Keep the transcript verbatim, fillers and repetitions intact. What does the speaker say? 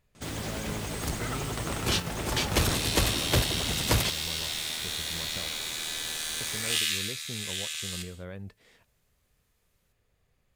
Just to know that you're listening or watching on the other end.